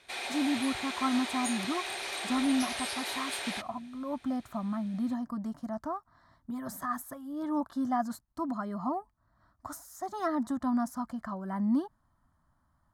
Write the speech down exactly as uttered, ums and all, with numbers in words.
जुली बोर्डका कर्मचारीहरू जमिनबाट पचास फिट अग्लो प्लेटफर्ममा हिँडिरहेको देखेर त मेरो सासै रोकिएला जस्तो भयो हौ। कसरी आँट जुटाउन सकेका होलान् नि?